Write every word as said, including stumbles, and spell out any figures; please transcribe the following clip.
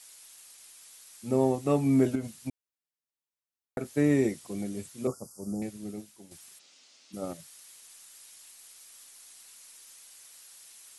No, no, me lo imparte con el estilo japonés, güey, como que, no.